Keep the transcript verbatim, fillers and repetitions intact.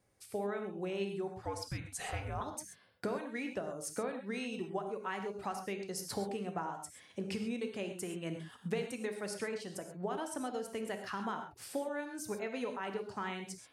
forum where your prospects hang out, go and read those. Go and read what your ideal prospect is talking about and communicating and venting their frustrations. Like, what are some of those things that come up? Forums, wherever your ideal client